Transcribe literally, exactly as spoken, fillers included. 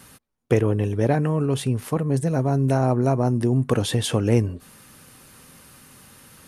pero en el verano los informes de la banda hablaban de un proceso lento.